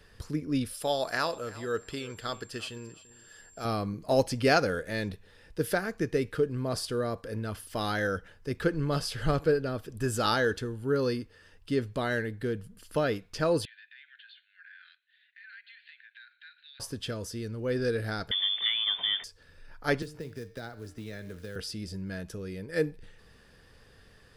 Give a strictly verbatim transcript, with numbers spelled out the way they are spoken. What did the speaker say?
completely fall out of European competition um, altogether. And the fact that they couldn't muster up enough fire, they couldn't muster up enough desire to really give Bayern a good fight tells you that they were just worn out. And I do think that that, that loss to Chelsea and the way that it happened, I just think that that was the end of their season mentally. And, and